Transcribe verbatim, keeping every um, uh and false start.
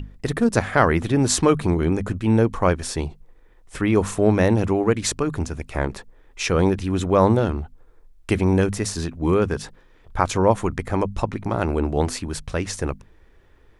It occurred to Harry that in the smoking room there could be no privacy. Three or four men had already spoken to the Count, showing that he was well known, giving notice, as it were, that Pateroff would become a public man when once he was placed in a